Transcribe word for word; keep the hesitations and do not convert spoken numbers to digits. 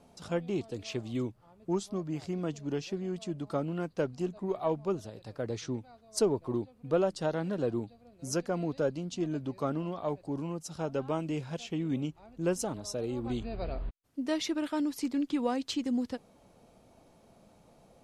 څخه ډیر تنګ شوي یو. اوس نو بیخي مجبوره شوي یو چې دوکانونه تبدیل کړو او بل ځای ته کډه شو. څه وکړو؟ بله چاره نه لرو، ځکه معتادین چې له دوکانونو او کورونو څخه د باندې هر شی ویني له ځانه سره یې وړي. د شبرغان اوسیدونکي وایي چې د موت